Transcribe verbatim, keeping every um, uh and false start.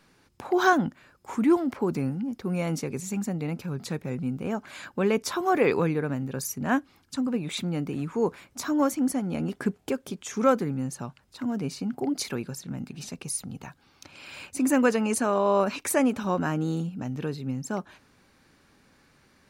포항, 구룡포 등 동해안 지역에서 생산되는 겨울철 별미인데요. 원래 청어를 원료로 만들었으나 천구백육십 년대 이후 청어 생산량이 급격히 줄어들면서 청어 대신 꽁치로 이것을 만들기 시작했습니다. 생산 과정에서 핵산이 더 많이 만들어지면서